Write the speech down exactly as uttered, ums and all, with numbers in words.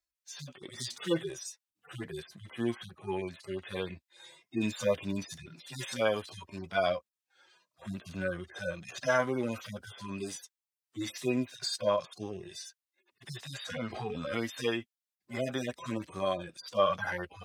So it was Curtis. Curtis withdrew from the college for a return inciting incidents. Yesterday I was talking about point of no return. But today I really want to focus on this, these things that start stories. Because they're so important. I always say, we had an iconic line at the start of the Harry Potter